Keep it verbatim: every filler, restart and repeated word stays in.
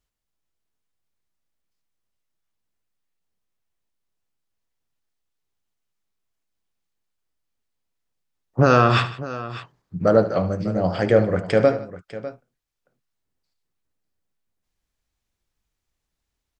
آه. بلد أو مدينة أو حاجة مركبة.